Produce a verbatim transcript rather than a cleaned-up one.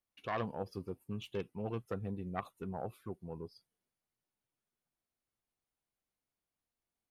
Strahlung auszusetzen, stellt Moritz sein Handy nachts immer auf Flugmodus.